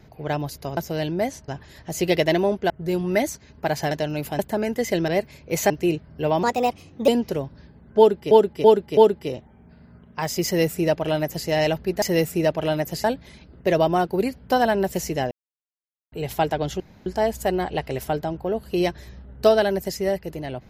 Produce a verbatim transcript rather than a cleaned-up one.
cobramos todo el plazo del mes, así que, que tenemos un plazo de un mes para saber materno infantil. Exactamente si el bebé es infantil, lo vamos a tener dentro, porque, porque, porque, porque así se decida por la necesidad del hospital, se decida por la necesidad, pero vamos a cubrir todas las necesidades. Les falta consulta externa, la que le falta oncología, todas las necesidades que tiene el hospital.